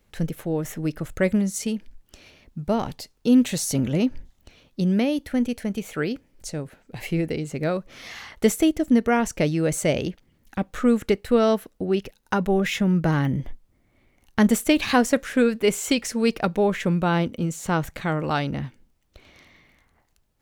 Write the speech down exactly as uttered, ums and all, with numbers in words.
twenty-fourth week of pregnancy. But interestingly, in May twenty twenty-three, so a few days ago, the state of Nebraska, U S A, approved the twelve-week abortion ban. And the State House approved the six-week abortion ban in South Carolina.